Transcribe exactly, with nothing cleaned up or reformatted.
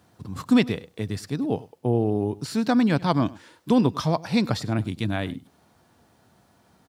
ことも含めてですけど、するためには多分どんどん変化していかなきゃいけない